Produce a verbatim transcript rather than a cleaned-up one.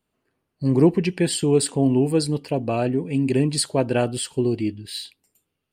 Um grupo de pessoas com luvas no trabalho em grandes quadrados coloridos.